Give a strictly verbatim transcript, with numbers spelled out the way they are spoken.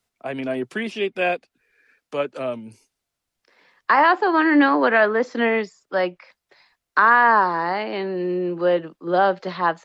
I mean, I appreciate that, but um, I also want to know what our listeners like. I and would love to have